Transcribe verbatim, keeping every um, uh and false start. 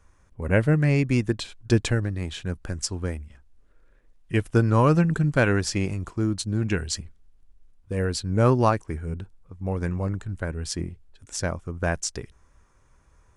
Whatever may be the determination of Pennsylvania, if the Northern Confederacy includes New Jersey, there is no likelihood of more than one Confederacy to the south of that state.